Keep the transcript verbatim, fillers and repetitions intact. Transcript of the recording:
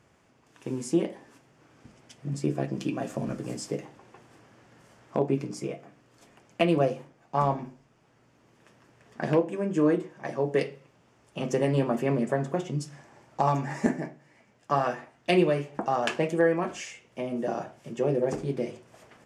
Can you see it? Let me see if I can keep my phone up against it. Hope you can see it. Anyway, um, I hope you enjoyed. I hope it answered any of my family and friends' questions. Um, uh, anyway, uh, thank you very much, and uh, enjoy the rest of your day.